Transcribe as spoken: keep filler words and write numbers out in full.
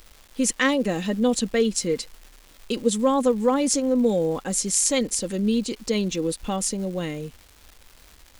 His anger had not abated. It was rather rising the more as his sense of immediate danger was passing away.